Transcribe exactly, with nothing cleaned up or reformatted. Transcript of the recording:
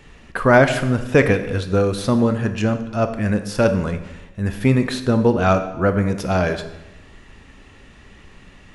crashed from the thicket as though someone had jumped up in it suddenly, and the phoenix stumbled out, rubbing its eyes.